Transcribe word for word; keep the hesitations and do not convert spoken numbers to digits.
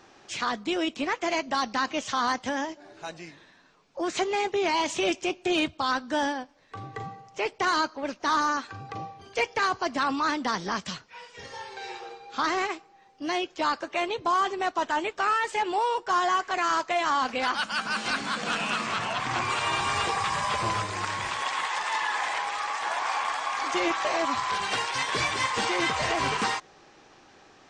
शादी हुई थी ना तेरे दादा के साथ। हाँ जी। उसने भी ऐसे चिट्टी पग, चिट्टा कुर्ता, चिट्टा पजामा डाला था। हाँ नहीं चक के नहीं, बाद में पता नहीं कहाँ से मुंह काला करा के आ गया। जीते जीते